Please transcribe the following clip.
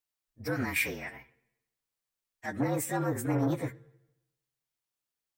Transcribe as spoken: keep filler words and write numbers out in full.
до нашей эры. Одна из самых знаменитых